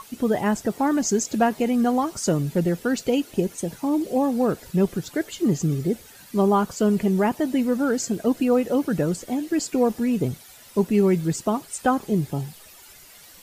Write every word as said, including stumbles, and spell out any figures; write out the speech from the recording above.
People to ask a pharmacist about getting naloxone for their first aid kits at home or work. No prescription is needed. Naloxone can rapidly reverse an opioid overdose and restore breathing. opioid response dot info